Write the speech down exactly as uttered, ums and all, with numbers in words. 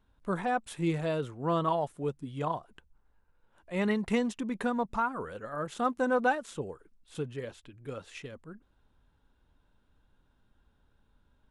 Perhaps he has run off with the yacht and intends to become a pirate or something of that sort, suggested Gus Shepard.